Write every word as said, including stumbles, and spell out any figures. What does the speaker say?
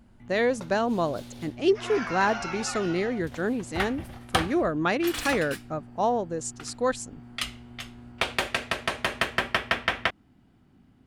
There's Belle Mullet, and ain't you glad to be so near your journey's end? For you are mighty tired of all this discoursin'.